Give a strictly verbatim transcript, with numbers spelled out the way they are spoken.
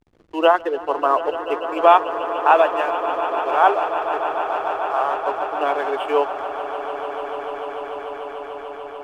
que de forma objetiva ha dañado el electoral, ha una regresión